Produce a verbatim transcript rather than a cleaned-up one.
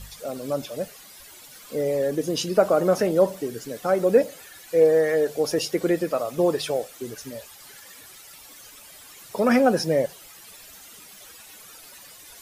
あの、なんでしょうね。えー、別に知りたくありませんよっていうですね、態度で、えー、こう接してくれてたらどうでしょうっていうですね。この辺がですね、